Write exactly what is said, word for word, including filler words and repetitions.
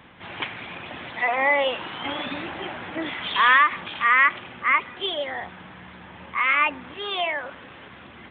Ơi. À, à, à, chịu. À, chịu.